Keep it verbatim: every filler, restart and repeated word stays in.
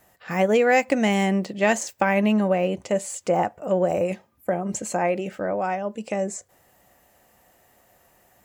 highly recommend just finding a way to step away from society for a while, because